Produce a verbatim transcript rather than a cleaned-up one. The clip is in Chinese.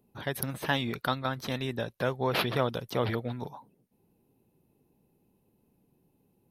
还曾参与刚刚建立的德国学校的教学工作。